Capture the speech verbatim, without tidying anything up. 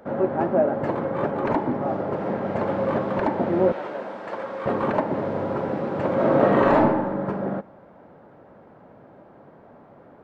会弹出来的。啊，屏幕弹出来的。